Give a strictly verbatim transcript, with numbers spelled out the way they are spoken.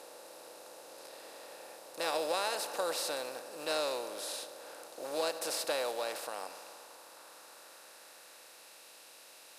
Now, a wise person knows what to stay away from.